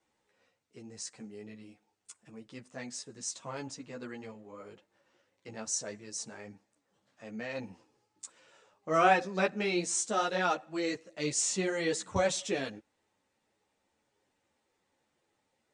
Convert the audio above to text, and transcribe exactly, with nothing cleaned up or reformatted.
in this community. And we give thanks for this time together in your word, in our Saviour's name. Amen. All right, let me start out with a serious question.